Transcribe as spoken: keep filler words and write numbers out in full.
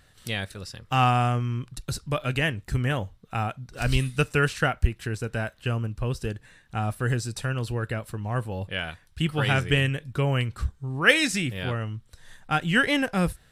Yeah, I feel the same. Um, but again, Kumail. Uh, I mean, the thirst trap pictures that that gentleman posted uh, for his Eternals workout for Marvel. Yeah, people crazy. have been going crazy yeah. for him. Uh, you're in a